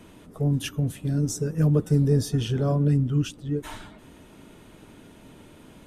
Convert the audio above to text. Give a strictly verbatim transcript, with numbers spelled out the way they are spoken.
com desconfiança é uma tendência geral na indústria